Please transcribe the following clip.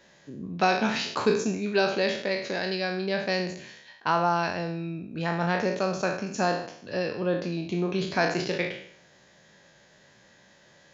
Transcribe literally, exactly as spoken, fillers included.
war, glaube ich, kurz ein übler Flashback für einige Arminia-Fans. Aber ähm, ja, man hat jetzt Samstag die Zeit äh, oder die, die Möglichkeit, sich direkt